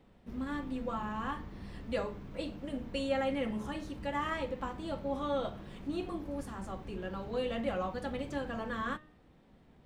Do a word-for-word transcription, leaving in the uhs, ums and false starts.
มากดีวะเดี๋ยวอีกหนึ่งปีอะไรเนี่ยเดี๋ยวมึงค่อยคิดก็ได้ไปปาร์ตี้กับกูเหอะนี่มึงกูสาสอบติดแล้วนะเว้ยแล้วเดี๋ยวเราก็จะไม่ได้เจอกันแล้วนะ